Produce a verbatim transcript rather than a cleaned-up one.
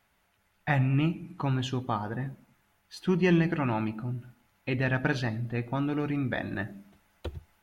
Annie, come suo padre, studia il Necronomicon ed era presente quando lo rinvenne.